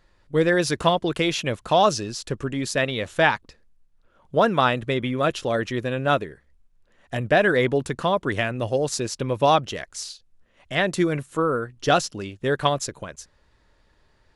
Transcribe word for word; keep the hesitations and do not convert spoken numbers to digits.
where there is a complication of causes to produce any effect. One mind may be much larger than another, and better able to comprehend the whole system of objects, and to infer justly their consequences.